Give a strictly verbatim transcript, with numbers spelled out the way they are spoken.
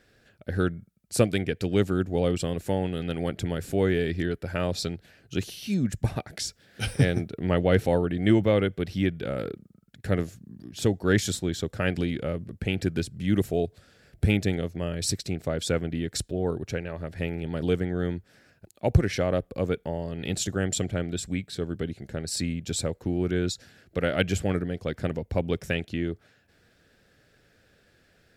I heard something get delivered while I was on the phone, and then went to my foyer here at the house, and there's a huge box. And my wife already knew about it, but he had uh, kind of so graciously, so kindly uh, painted this beautiful painting of my sixteen five seventy Explorer, which I now have hanging in my living room. I'll put a shot up of it on Instagram sometime this week so everybody can kind of see just how cool it is. But I, I just wanted to make like kind of a public thank you.